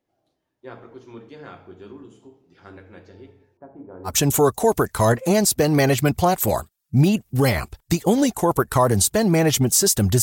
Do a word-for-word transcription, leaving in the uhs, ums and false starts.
Option for a corporate card and spend management platform. Meet Ramp, the only corporate card and spend management system designed